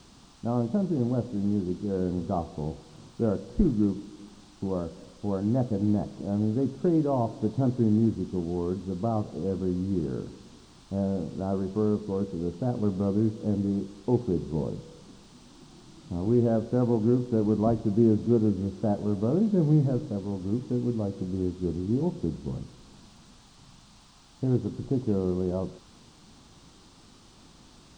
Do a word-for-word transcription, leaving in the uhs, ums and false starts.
Now, in country and western music uh, and gospel, there are two groups who are who are neck and neck. I mean, they trade off the country music awards about every year. Uh, I refer, of course, to the Statler Brothers and the Oak Ridge Boys. Uh, we have several groups that would like to be as good as the Statler Brothers, and we have several groups that would like to be as good as the Oak Ridge Boys. Here's a particularly out